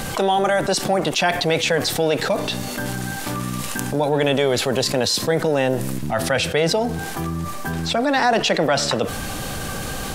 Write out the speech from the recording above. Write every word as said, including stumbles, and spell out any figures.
Thermometer at this point to check to make sure it's fully cooked. And what we're gonna do is we're just gonna sprinkle in our fresh basil. So I'm gonna add a chicken breast to the